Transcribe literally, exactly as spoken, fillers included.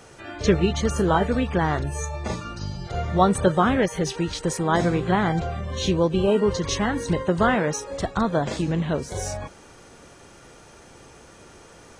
to reach her salivary glands. Once the virus has reached the salivary gland, she will be able to transmit the virus to other human hosts.